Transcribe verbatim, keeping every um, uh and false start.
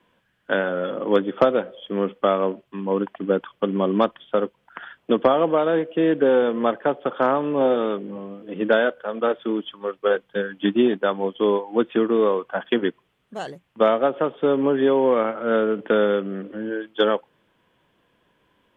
وظیفه ده چې موږ په هغه مورد کې باید خپل معلومات ترسره کړو. نو په هغه باره کې د مرکز څخه هم هدایت همداسې و چې موږ باید جدي دا موضوع وڅېړو او تعقیب یې کړو. بله. په هغه اساس موږ یو د جناب